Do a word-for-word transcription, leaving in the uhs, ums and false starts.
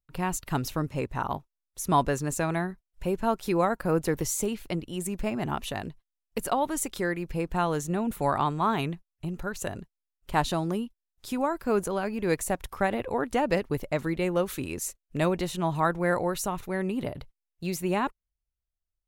podcast comes from PayPal. Small business owner? PayPal Q R codes are the safe and easy payment option. It's all the security PayPal is known for online, in person. Cash only? Q R codes allow you to accept credit or debit with everyday low fees. No additional hardware or software needed. Use the app